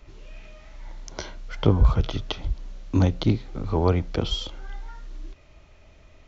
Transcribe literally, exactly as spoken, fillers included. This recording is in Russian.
что вы хотите найти, говори пес